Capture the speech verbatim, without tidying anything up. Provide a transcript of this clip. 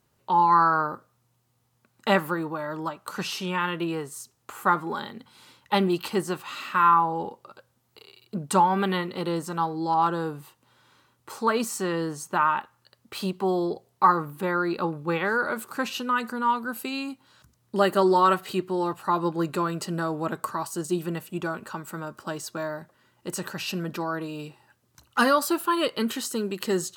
are everywhere, like Christianity is prevalent, and because of how dominant it is in a lot of places, that people are very aware of Christian iconography. Like, a lot of people are probably going to know what a cross is, even if you don't come from a place where it's a Christian majority. I also find it interesting because